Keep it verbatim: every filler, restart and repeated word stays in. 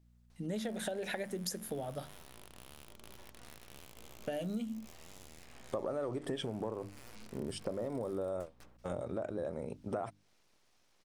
النشا بيخلي الحاجه تمسك في بعضها، فاهمني؟ طب انا لو جبت نشا من بره مش تمام ولا؟ آه لا لا، يعني ده